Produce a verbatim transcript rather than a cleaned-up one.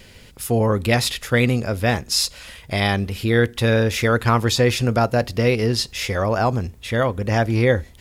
for guest training events. And here to share a conversation about that today is Cheryl Elman. Cheryl, good to have you here.